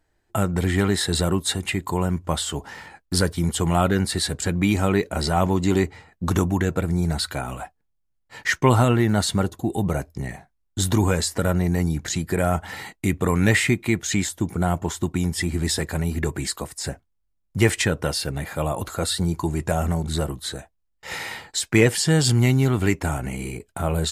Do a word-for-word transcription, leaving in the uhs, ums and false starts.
a drželi se za ruce či kolem pasu, zatímco mládenci se předbíhali a závodili, kdo bude první na skále. Šplhali na smrtku obratně. Z druhé strany není příkrá i pro nešiky přístupná po stupíncích vysekaných do pískovce. Děvčata se nechala od chasníku vytáhnout za ruce. Zpěv se změnil v litánii, ale